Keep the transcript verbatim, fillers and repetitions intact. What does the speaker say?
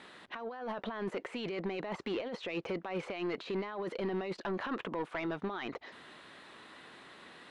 How well her plan succeeded may best be illustrated by saying that she now was in a most uncomfortable frame of mind.